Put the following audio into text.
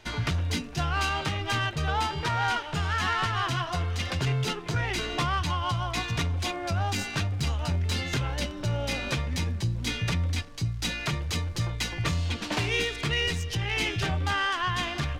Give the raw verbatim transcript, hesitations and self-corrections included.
Please, please change your mind.